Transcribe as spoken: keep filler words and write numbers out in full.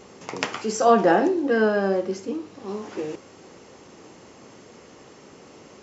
It's all done, the this thing? Okay.